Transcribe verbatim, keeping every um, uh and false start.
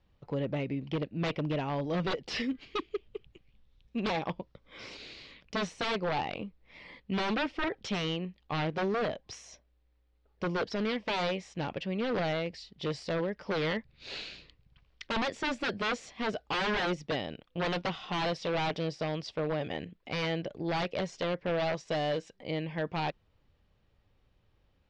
with it, baby. Get it, make them get all of it. Now, to segue, number fourteen are the lips. The lips on your face, not between your legs, just so we're clear. And it says that this has always been one of the hottest erogenous zones for women. And like Esther Perel says in her podcast,